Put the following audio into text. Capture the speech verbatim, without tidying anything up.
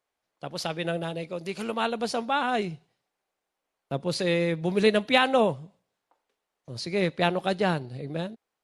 Tapos sabi ng nanay ko, hindi ka lumalabas ang bahay. Tapos eh, bumili ng piano. O, sige, piano ka dyan. Amen?